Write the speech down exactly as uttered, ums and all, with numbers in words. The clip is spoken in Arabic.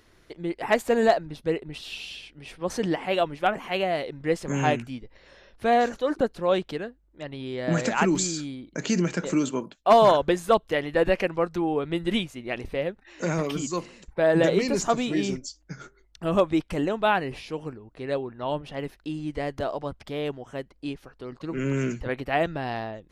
م- حاسس انا لا مش بر... مش مش واصل لحاجه او مش بعمل حاجه امبرسيف او حاجه امم جديده. فرحت قلت اتراي كده يعني، آه، ومحتاج فلوس، عندي. اكيد محتاج فلوس برضه. اه بالظبط، يعني ده ده كان برضو من ريزن يعني، فاهم. اه اكيد. بالظبط. ده فلقيت مينست اوف اصحابي ايه، ريزونز. هو بيتكلموا بقى عن الشغل وكده، وان هو مش عارف ايه ده ده قبض كام وخد ايه. فرحت قلت لهم امم طب يا جدعان ما